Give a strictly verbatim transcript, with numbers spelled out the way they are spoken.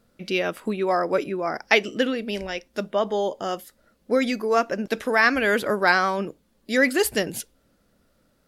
idea of who you are, what you are. I literally mean like the bubble of where you grew up and the parameters around your existence.